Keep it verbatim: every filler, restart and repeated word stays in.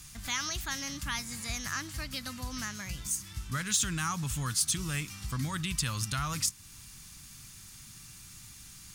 family fun and prizes and unforgettable memories. Register now before it's too late. For more details, dial